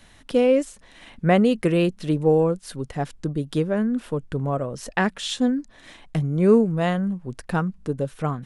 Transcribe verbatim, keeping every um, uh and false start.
case, many great rewards would have to be given for tomorrow's action, and new men would come to the front.